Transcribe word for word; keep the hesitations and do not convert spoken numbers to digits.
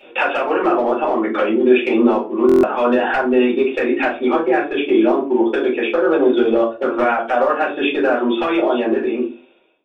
تصور مقامات آمریکایی بودش که این ناورود در حال حمل یک سری تسلیحاتی هستش که ایران فروخته به کشور ونزوئلا و قرار هستش که در روزهای آینده به این